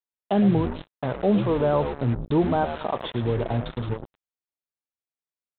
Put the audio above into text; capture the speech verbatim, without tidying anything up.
en moet er onverwijld een doelmatige actie worden uitgevoerd.